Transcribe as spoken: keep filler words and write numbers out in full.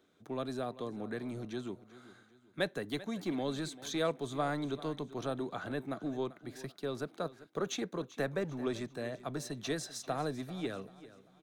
popularizátor moderního jazzu. Mete, děkuji ti moc, že jsi přijal pozvání do tohoto pořadu a hned na úvod bych se chtěl zeptat, proč je pro tebe důležité, aby se jazz stále vyvíjel?